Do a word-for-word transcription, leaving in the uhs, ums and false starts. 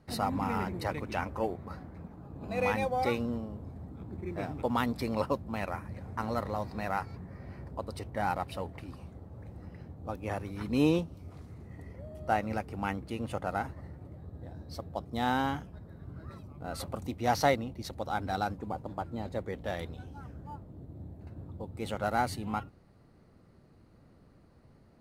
sama jago cangkuk mancing ya, pemancing laut merah ya, angler laut merah Kota Jeddah, Arab Saudi. Pagi hari ini kita ini lagi mancing saudara ya, spotnya nah, seperti biasa ini di spot andalan, cuma tempatnya aja beda ini. Oke saudara, simak.